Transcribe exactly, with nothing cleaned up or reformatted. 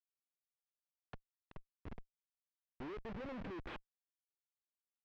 We're beginning to